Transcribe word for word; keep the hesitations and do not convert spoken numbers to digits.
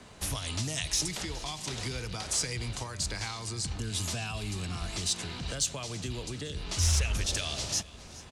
Find next. We feel awfully good about saving parts to houses. There's value in our history. That's why we do what we do. Salvage Dogs.